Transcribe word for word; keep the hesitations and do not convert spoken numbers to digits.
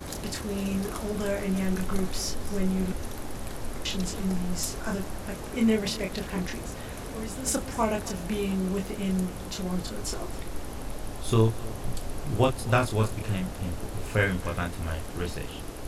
between older and younger groups when you in these other, like in their respective countries, or is this a product of being within Toronto itself? So, what that's what became very important in my research.